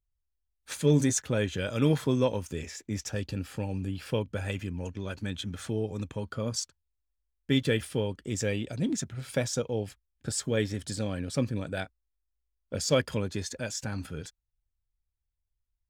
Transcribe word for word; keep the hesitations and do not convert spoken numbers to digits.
Full disclosure, an awful lot of this is taken from the Fogg behavior model I've mentioned before on the podcast. B J Fogg is a, I think he's a professor of persuasive design or something like that, a psychologist at Stanford.